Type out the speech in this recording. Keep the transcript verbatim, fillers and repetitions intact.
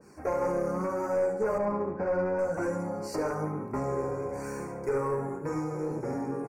大有的很想你，有你